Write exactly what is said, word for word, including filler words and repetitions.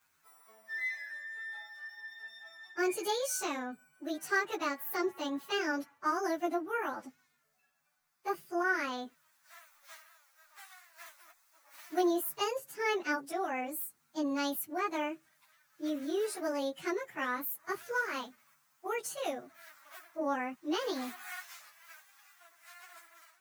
On today's show, we talk about something found all over the world. The fly. When you spend time outdoors, in nice weather, you usually come across a fly, or two, or many.